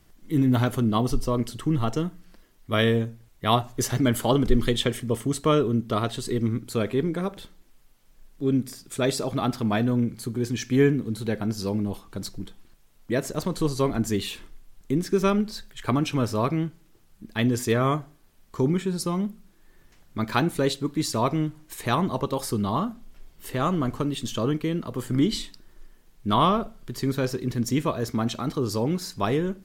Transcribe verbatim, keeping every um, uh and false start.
innerhalb von Narbe sozusagen zu tun hatte, weil, ja, ist halt mein Vater, mit dem rede ich halt viel über Fußball und da hat sich das eben so ergeben gehabt. Und vielleicht ist auch eine andere Meinung zu gewissen Spielen und zu der ganzen Saison noch ganz gut. Jetzt erstmal zur Saison an sich. Insgesamt kann man schon mal sagen, eine sehr komische Saison. Man kann vielleicht wirklich sagen, fern, aber doch so nah. Fern, man konnte nicht ins Stadion gehen, aber für mich nah, beziehungsweise intensiver als manche andere Saisons, weil